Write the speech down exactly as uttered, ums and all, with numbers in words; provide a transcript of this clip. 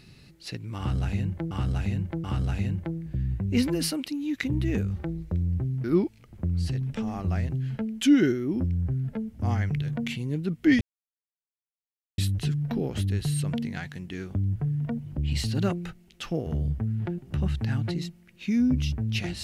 said Marlion, Marlion, Marlion. Isn't there something you can do? Do? said Parlion. Do? I'm the king of the beasts. Of course there's something I can do. He stood up tall, puffed out his huge chest,